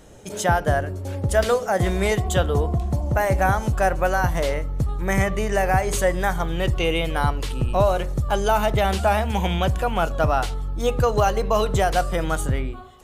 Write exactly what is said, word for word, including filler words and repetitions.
चादर, चलो अजमेर चलो, पैगाम करबला है, मेहंदी लगाई सजना हमने तेरे नाम की, और अल्लाह जानता है मोहम्मद का मर्तबा। ये कव्वाली बहुत ज़्यादा फेमस रही।